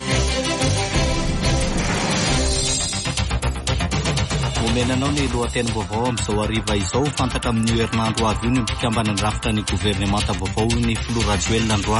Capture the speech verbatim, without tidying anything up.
Omenanao ny lohateny vaovao amin'izao hariva izao, fantaka amin'ny herinandro avy io ny mpikamban'ny rafitra ny governemanta vaovao ny Flora Joel androany.